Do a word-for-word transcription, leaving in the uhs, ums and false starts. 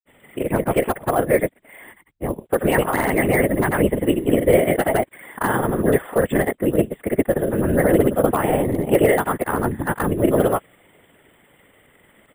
you know, probably a couple of others. You know, for me, I'm not in areas and not how easy to be it, but um, we're fortunate we just get to them really close by and get it on the on. Um, we